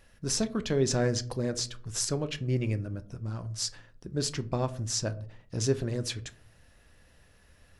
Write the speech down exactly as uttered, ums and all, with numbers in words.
The secretary's eyes glanced with so much meaning in them at the mountains that Mister Boffin said, as if in answer to